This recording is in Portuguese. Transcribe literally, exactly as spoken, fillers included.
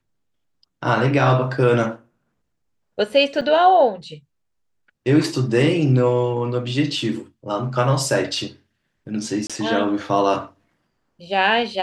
Ah, legal, bacana. Você estudou aonde? Eu estudei no, no Objetivo, lá no Canal Sete. Eu não sei se você já Ah, ouviu falar. já, já.